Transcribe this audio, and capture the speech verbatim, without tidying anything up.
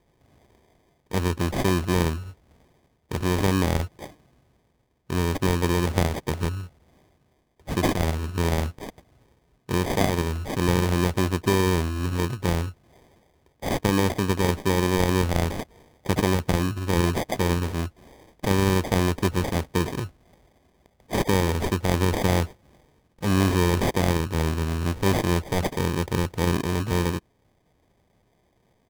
It was in Sin's name, but he was unmarked, and there was nobody in the house but him. She sighed and he laughed. It was Saturday, so Mary had nothing to do and made it down. She spent most of the day floating around the house, catching up on various things and generally trying to keep herself busy. Still, she found herself unusually scatterbrained and increasingly frustrated with her apparent inability.